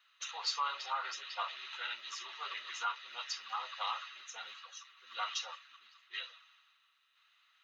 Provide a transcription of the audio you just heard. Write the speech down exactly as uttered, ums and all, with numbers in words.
Anspruchsvollen Tagesetappen können Besucher den gesamten Nationalpark mit seinen verschiedenen Landschaften durchqueren.